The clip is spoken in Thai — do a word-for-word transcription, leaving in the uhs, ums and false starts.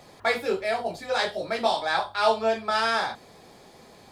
ไปสืบเองว่าผมชื่ออะไรผมไม่บอกแล้วเอาเงินมา